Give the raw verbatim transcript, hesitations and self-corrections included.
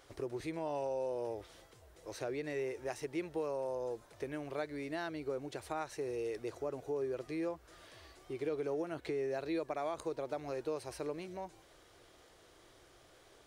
Nos propusimos, o sea, viene de, de hace tiempo tener un rugby dinámico, de muchas fases, de, de jugar un juego divertido. Y creo que lo bueno es que de arriba para abajo tratamos de todos hacer lo mismo.